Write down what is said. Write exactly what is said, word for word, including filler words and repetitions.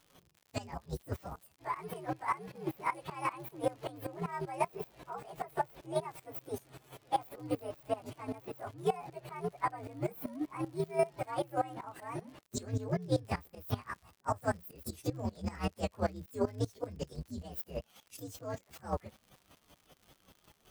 Wenn auch nicht sofort. Beamtinnen und Beamten müssen alle keine einzelne Pension haben, weil das ist auch etwas, was längerfristig erst umgesetzt werden kann. Das ist auch mir bekannt, aber wir müssen an diese drei Säulen auch ran. Die Union lehnt das bisher ab. Auch sonst ist die Stimmung innerhalb der Koalition nicht unbedingt die beste. Stichwort Frauke.